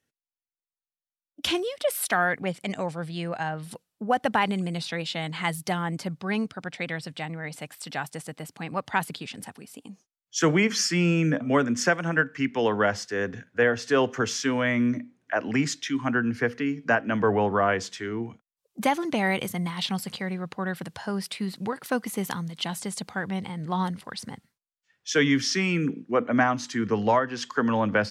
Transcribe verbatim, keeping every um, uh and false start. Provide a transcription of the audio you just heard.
Can you just start with an overview of what the Biden administration has done to bring perpetrators of January sixth to justice at this point? What prosecutions have we seen? So we've seen more than seven hundred people arrested. They're still pursuing at least two hundred fifty. That number will rise too. Devlin Barrett is a national security reporter for The Post whose work focuses on the Justice Department and law enforcement. So you've seen what amounts to the largest criminal investigation